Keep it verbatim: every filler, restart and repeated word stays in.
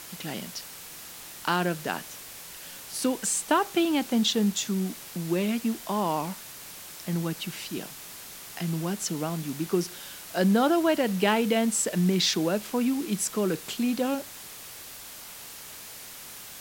the client out of that. So start paying attention to where you are and what you feel and what's around you. Because another way that guidance may show up for you, it's called a clear,